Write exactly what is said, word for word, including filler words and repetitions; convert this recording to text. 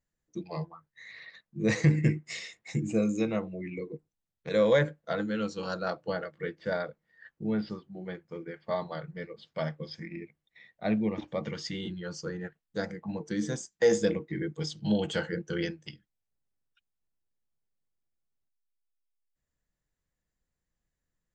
tu mamá. Esa suena muy loco. Pero bueno, al menos ojalá puedan aprovechar como esos momentos de fama, al menos para conseguir algunos patrocinios o dinero, ya que como tú dices, es de lo que vive pues mucha gente hoy en día.